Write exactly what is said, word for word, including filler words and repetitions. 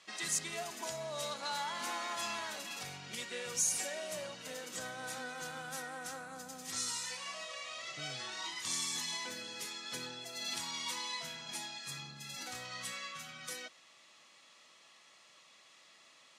Diz que eu morra, me deu seu perdão.